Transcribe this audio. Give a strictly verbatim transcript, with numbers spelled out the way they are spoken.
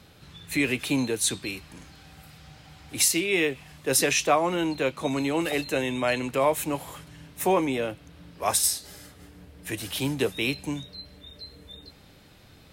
für ihre Kinder zu beten. Ich sehe das Erstaunen der Kommunioneltern in meinem Dorf noch vor mir. Was? Für die Kinder beten?